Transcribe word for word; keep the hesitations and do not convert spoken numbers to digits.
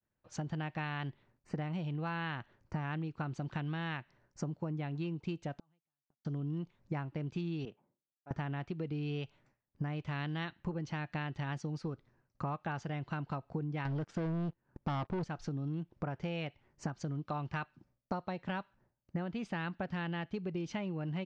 สันทนาการแสดงให้เห็นว่าทหารมีความสำคัญมากสมควรอย่างยิ่งที่จะต้องให้การสนับสนุนอย่างเต็มที่ประธานาธิบดีในฐานะผู้บัญชาการทหารสูงสุดขอกล่าวแสดงความขอบคุณอย่างลึกซึ้งต่อผู้สนับสนุนประเทศสนับสนุนกองทัพต่อไปครับในวันที่สามประธานาธิบดีไช่อิงเหวินให้